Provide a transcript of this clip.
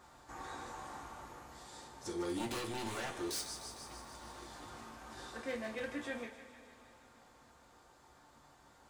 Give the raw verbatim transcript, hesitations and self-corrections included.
The way you gave me the apples. Okay, now get a picture of me.